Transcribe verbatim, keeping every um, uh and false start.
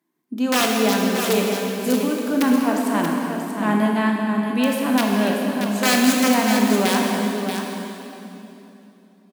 दिवालीया मोनसे जोबोद गोनांथार सान मानोना बे सानावनो स्वामी दयानन्दआ